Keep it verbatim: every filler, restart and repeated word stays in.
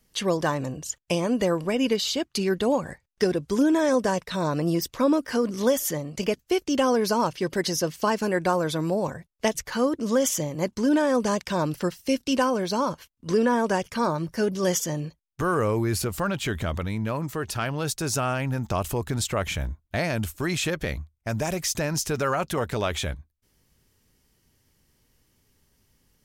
natural diamonds. And they're ready to ship to your door. Go to Blue Nile dot com and use promo code LISTEN to get fifty dollars off your purchase of five hundred dollars or more. That's code LISTEN at Blue Nile dot com for fifty dollars off. Blue Nile dot com, code LISTEN. Burrow is a furniture company known for timeless design and thoughtful construction, and free shipping, and that extends to their outdoor collection.